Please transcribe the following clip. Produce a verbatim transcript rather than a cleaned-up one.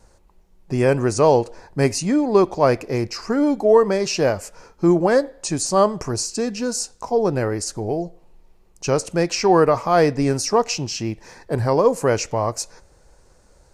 The end result makes you look like a true gourmet chef who went to some prestigious culinary school. Just make sure to hide the instruction sheet and HelloFresh box